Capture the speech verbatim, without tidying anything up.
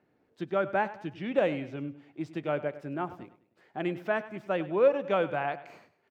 To go back to Judaism is to go back to nothing. And in fact, if they were to go back,